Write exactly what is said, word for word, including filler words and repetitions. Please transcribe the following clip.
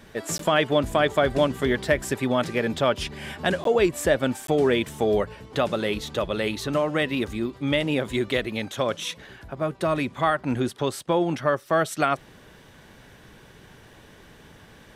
It's five one five five one for your text if you want to get in touch, and oh eight seven, four eight four, eight eight eight eight. And already of you, many of you getting in touch about Dolly Parton, who's postponed her first last